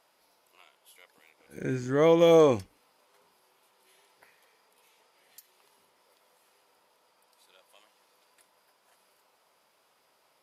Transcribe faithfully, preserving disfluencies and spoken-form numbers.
It's Rolo.